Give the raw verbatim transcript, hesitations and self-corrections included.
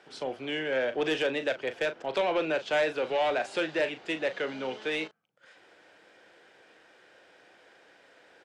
Ils sont venus euh, au déjeuner de la préfète. On tombe en bas de notre chaise de voir la solidarité de la communauté.